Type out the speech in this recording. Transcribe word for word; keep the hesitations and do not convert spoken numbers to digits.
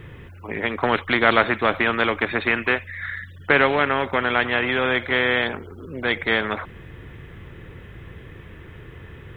muy bien cómo explicar la situación de lo que se siente, pero bueno, con el añadido de que de que nos